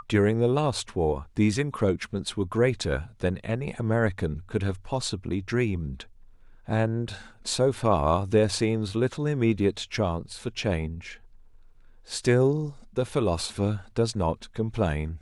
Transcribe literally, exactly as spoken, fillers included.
During the last war, these encroachments were greater than any American could have possibly dreamed, and so far there seems little immediate chance for change. Still, the philosopher does not complain.